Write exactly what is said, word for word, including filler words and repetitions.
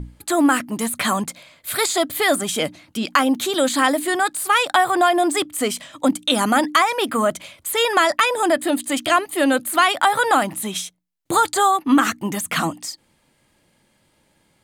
Tomaten-Discount. Frische Pfirsiche. Die ein Kilo Schale für nur zwei Euro neunundsiebzig. Und Ehrmann Almigurt. zehn mal hundertfünfzig Gramm für nur zwei Euro neunzig. Brutto Markendiscount.